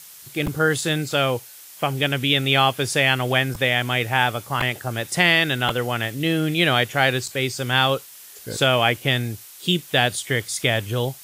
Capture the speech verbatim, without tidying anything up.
in person. So if I'm going to be in the office, say on a Wednesday, I might have a client come at ten, another one at noon. You know, I try to space them out so I can keep that strict schedule.